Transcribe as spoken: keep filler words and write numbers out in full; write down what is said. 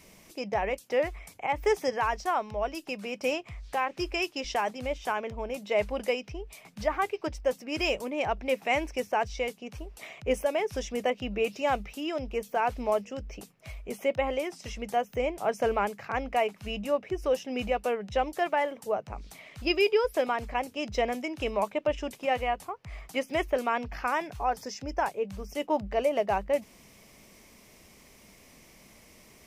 के director S S राजा मौली के बेटे कार्तिकेय की शादी में शामिल होने जयपुर गई थी, जहां की कुछ तस्वीरें उन्हें अपने फैंस के साथ शेयर की थी। इस समय सुष्मिता की बेटियां भी उनके साथ मौजूद थी। इससे पहले सुष्मिता सेन और सलमान खान का एक वीडियो भी सोशल मीडिया पर जमकर वायरल हुआ था। ये वीडियो सलमान खान के जन्मदिन के मौके पर शूट किया गया था, जिसमें सलमान खान और सुष्मिता एक दूसरे को गले लगाकर